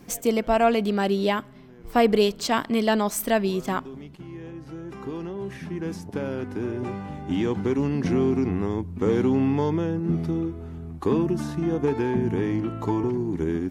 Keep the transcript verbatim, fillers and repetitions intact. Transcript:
le parole di Maria, fai breccia nella nostra vita. Conosci l'estate, io per un giorno, per un momento, corsi a vedere il colore